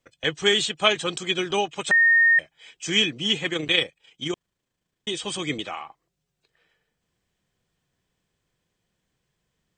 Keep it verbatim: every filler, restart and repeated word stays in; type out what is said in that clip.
에프에이 십팔 전투기들도 포착해 주일 미 해병대 이 호 소속입니다.